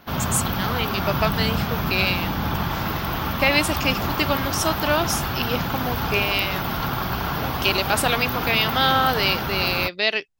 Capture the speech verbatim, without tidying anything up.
Sí, ¿no? Y mi papá me dijo que, que hay veces que discute con nosotros y es como que, que le pasa lo mismo que a mi mamá, de, de ver